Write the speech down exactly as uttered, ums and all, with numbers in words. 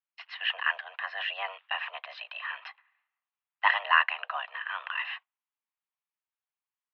Zwischen anderen Passagieren öffnete sie die Hand. Darin lag ein goldener Armreif.